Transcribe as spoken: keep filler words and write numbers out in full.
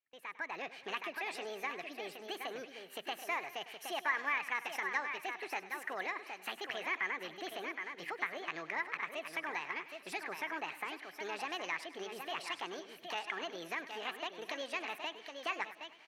Ça n'a pas d'allure. Mais la culture chez les hommes, depuis des décennies, c'était ça. S'il n'y a pas à moi, elle sera à personne d'autre. Tu sais, tout ce discours-là, ça a été présent pendant des décennies. Il faut parler à nos gars à partir du secondaire un jusqu'au secondaire cinq, et ne jamais les lâcher, puis les visiter à chaque année, qu'on ait des hommes qui respectent, que les jeunes respectent, qui